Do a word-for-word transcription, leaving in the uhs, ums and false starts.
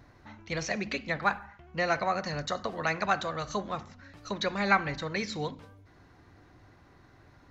thì nó sẽ bị kích nha các bạn. Nên là các bạn có thể là chọn tốc độ đánh, các bạn chọn là không chấm hai mươi lăm để cho nó ít xuống.